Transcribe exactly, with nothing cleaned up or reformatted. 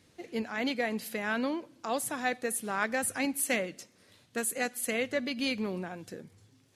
in einiger Entfernung außerhalb des Lagers ein Zelt, das er Zelt der Begegnung nannte.